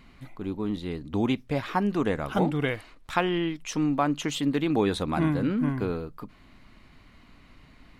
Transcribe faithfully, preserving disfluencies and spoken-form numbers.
그리고 이제 놀이패 한두레라고 한두레. 팔춤반 출신들이 모여서 만든 음, 음. 그, 그